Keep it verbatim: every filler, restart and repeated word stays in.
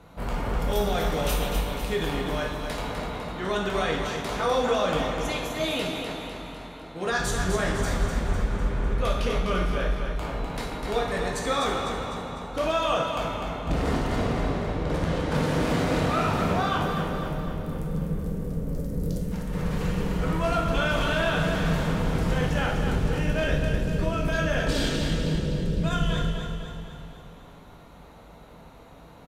Oh my God, I'm kidding you, right? You're underage. How old are you? sixteen. Well, that's great. We've got to keep moving. Right then, let's go. Come on! Everyone okay over there? Hey, Jack, need a minute. Call a medic.